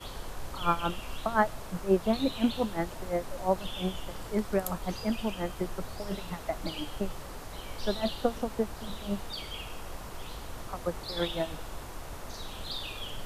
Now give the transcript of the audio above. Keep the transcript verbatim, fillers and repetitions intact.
Um, but they then implemented all the things that Israel had implemented before they had that many cases. So that's social distancing, public areas,